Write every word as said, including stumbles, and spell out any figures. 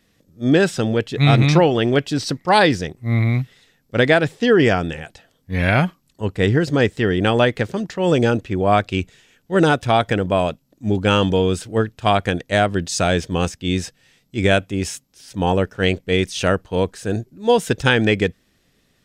miss them, which mm-hmm. on trolling, which is surprising. Mm-hmm. But I got a theory on that. Yeah? Okay, here's my theory. Now, like, if I'm trolling on Pewaukee, we're not talking about Mugambos. We're talking average-sized muskies. You got these smaller crankbaits, sharp hooks, and most of the time they get